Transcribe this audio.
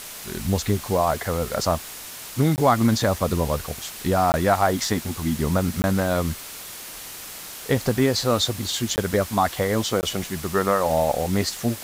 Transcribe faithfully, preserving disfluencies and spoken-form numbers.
måske kunne, kan, altså, nogen kunne argumentere for, at det var rødt kors. Jeg, jeg har ikke set den på video, men, men øh, efter det, så, så synes jeg, det bliver for meget kaos, så jeg synes, vi begynder at, at miste fokus